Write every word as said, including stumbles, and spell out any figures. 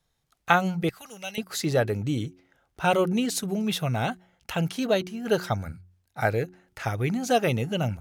आं बेखौ नुनानै खुसि जादों दि भारतनि सुबुं मिशनआ थांखि बायदि रोखामोन आरो थाबैनो जागायनो गोनांमोन।